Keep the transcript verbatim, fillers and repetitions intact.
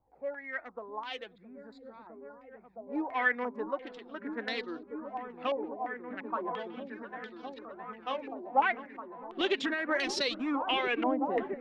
carrier of the light of Jesus Christ. You are anointed. Look at your, look at your neighbor. Homie. Homie. Right? Look at your neighbor and say, you are anointed.